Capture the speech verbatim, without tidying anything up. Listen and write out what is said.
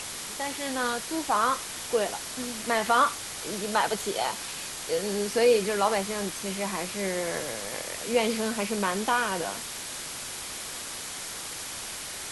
但是呢，租房贵了，买房你买不起，嗯，所以就是老百姓其实还是怨声还是蛮大的。